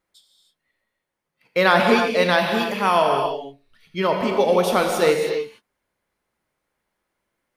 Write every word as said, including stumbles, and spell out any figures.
And I hate and I hate how, you know, people always try to say,